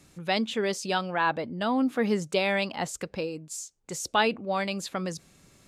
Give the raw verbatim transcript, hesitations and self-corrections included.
adventurous young rabbit known for his daring escapades. Despite warnings from his